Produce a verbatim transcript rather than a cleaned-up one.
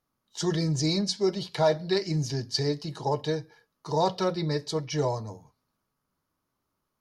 Zu den Sehenswürdigkeiten der Insel zählt die Grotte Grotta di Mezzogiorno.